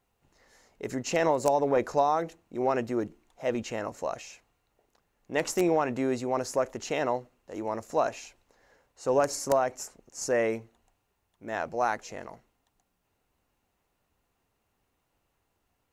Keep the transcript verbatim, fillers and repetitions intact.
If your channel is all the way clogged, you want to do a heavy channel flush. Next thing you want to do is you want to select the channel that you want to flush. So let's select, let's say, matte black channel.